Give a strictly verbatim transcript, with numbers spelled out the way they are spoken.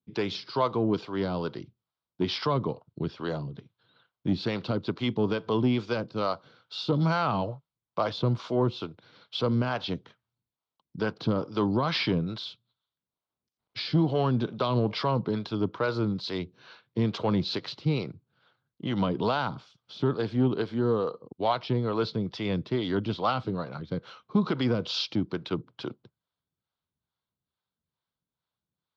they struggle with reality. They struggle with reality. These same types of people that believe that uh, somehow, by some force and some magic, that uh, the Russians shoehorned Donald Trump into the presidency in twenty sixteen. You might laugh. Certainly, if you if you're watching or listening to T N T, you're just laughing right now. You're saying, "Who could be that stupid to to?"